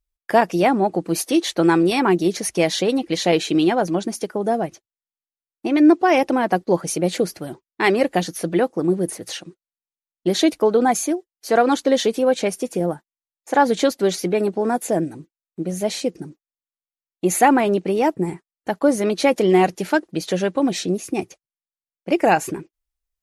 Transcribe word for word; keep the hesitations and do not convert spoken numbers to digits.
Как я мог упустить, что на мне магический ошейник, лишающий меня возможности колдовать? Именно поэтому я так плохо себя чувствую, а мир кажется блеклым и выцветшим. Лишить колдуна сил — все равно, что лишить его части тела. Сразу чувствуешь себя неполноценным, беззащитным. И самое неприятное — такой замечательный артефакт без чужой помощи не снять. Прекрасно.